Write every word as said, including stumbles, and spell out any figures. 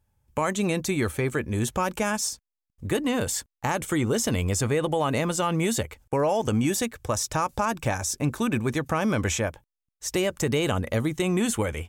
Barging into your favorite news podcasts? Good news. Ad-free listening is available on Amazon Music for all the music plus top podcasts included with your Prime membership. Stay up to date on everything newsworthy